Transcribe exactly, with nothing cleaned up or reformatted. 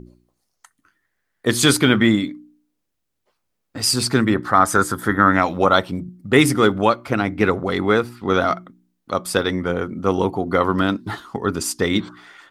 it's just going to be, it's just going to be a process of figuring out what I can, basically what can I get away with without upsetting the, the local government or the state.